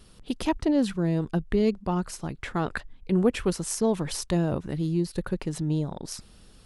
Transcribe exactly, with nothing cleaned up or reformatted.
He kept in his room a big box-like trunk in which was a silver stove that he used to cook his meals.